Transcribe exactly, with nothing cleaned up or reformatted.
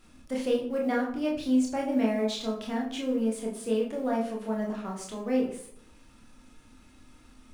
The fate would not be appeased by the marriage till Count Julius had saved the life of one of the hostile race.